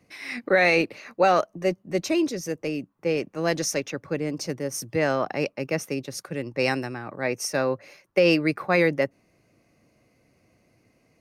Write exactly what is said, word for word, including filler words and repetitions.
Right. Well, the the changes that they they the legislature put into this bill, I I guess they just couldn't ban them outright, so they required that